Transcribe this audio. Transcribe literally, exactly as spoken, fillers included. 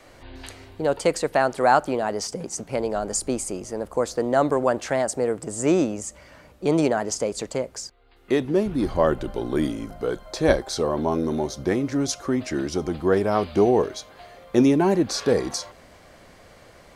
You know, ticks are found throughout the United States, depending on the species. And of course, the number one transmitter of disease in the United States are ticks. It may be hard to believe, but ticks are among the most dangerous creatures of the great outdoors. In the United States,